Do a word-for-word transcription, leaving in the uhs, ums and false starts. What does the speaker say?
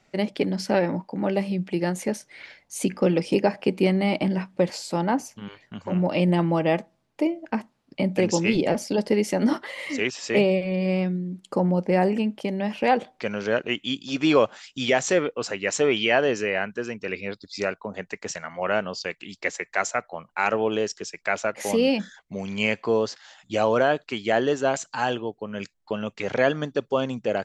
Es que no sabemos cómo las implicancias psicológicas que tiene en las personas, Mm, ujú. como enamorarte, as- entre En sí, comillas, lo estoy diciendo, sí, sí, sí. eh, como de alguien que no es real. Que no es real. Y, y- y digo, y ya se, o sea, ya se veía desde antes de inteligencia artificial con gente que se enamora, no sé, y que se casa con árboles, que se casa con Sí, muñecos, y ahora que ya les das algo con el, con lo que realmente pueden interactuar